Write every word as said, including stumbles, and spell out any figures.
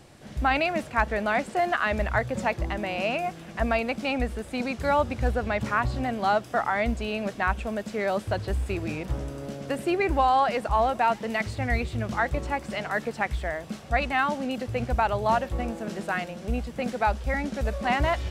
My name is Catherine Larson. I'm an architect M A A, and my nickname is the Seaweed Girl because of my passion and love for R and D-ing with natural materials such as seaweed. The Seaweed Wall is all about the next generation of architects and architecture. Right now, we need to think about a lot of things when designing. We need to think about caring for the planet,